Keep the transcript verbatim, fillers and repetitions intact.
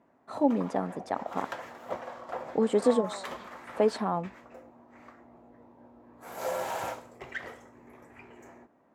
后面这样子讲话，我觉得这种是非常